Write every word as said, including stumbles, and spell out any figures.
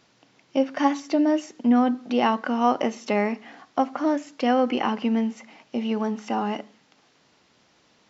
If customers know the alcohol is there, of course there will be arguments if you won't sell it.